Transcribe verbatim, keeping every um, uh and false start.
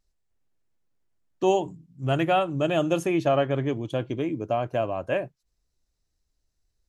तो मैंने कहा, मैंने अंदर से इशारा करके पूछा कि भाई बता क्या बात है।